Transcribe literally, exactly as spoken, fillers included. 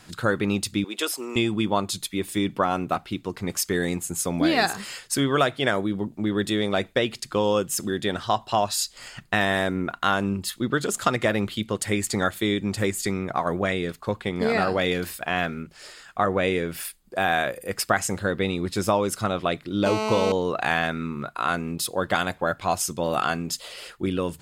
Curb Need to Be. We just knew we wanted to be a food brand that people can experience in some ways. Yeah. So we were like, you know, we were we were doing like baked goods, we were doing a hot pot, um, and we were just kind of getting people tasting our food and tasting our way of cooking yeah. and our way of um our way of uh expressing Curbini, which is always kind of like local um and organic where possible. And we love